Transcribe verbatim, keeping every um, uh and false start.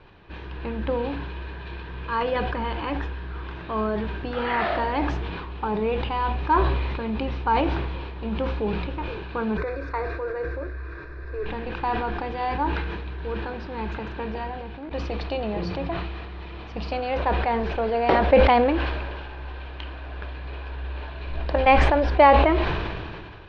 Into आई आपका है x और पी है आपका एक्स और रेट है आपका ट्वेंटी फाइव इंटू फोर, ठीक है, फोर में twenty five four by four, ये ट्वेंटी फाइव आपका जाएगा, फोर टर्म्स में एक्स एक्स कट जाएगा, लेकिन तो सिक्सटीन ईयर्स, ठीक है, सिक्सटीन ईयर्स आपका आंसर हो जाएगा यहाँ पे टाइमिंग। तो नेक्स्ट सम्स पे आते हैं।